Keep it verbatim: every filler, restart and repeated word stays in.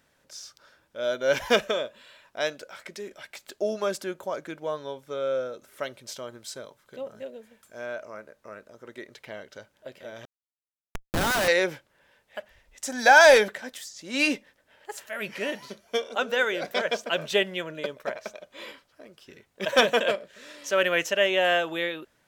and uh, and I could do I could almost do quite a good one of uh, Frankenstein himself. Go, I? go, go. Uh, all right, all right. I've got to get into character. Okay. Uh, alive! It's alive! Can't you see? That's very good. I'm very impressed. I'm genuinely impressed. Thank you. So anyway, today uh, we're